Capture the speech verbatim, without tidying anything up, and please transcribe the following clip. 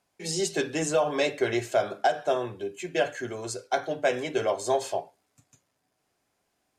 Il subsiste désormais que les femmes atteintes de tuberculose accompagnées de leurs enfants.